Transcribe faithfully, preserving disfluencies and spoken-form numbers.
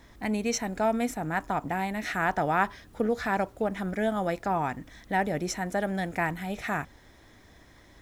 อันนี้ดิฉันก็ไม่สามารถตอบได้นะคะแต่ว่าคุณลูกค้ารบกวนทำเรื่องเอาไว้ก่อนแล้วเดี๋ยวดิฉันจะดำเนินการให้ค่ะ